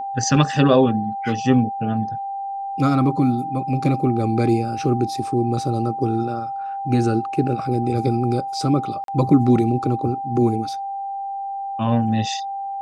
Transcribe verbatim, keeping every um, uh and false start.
السمك حلو قوي بتوع الجيم والكلام ده. لا انا باكل، ممكن اكل جمبري، شوربه سي فود مثلا، اكل آه، جزل كده الحاجات دي، لكن ج- سمك لا. باكل بوري، ممكن اكل بوري مثلا. اه ماشي.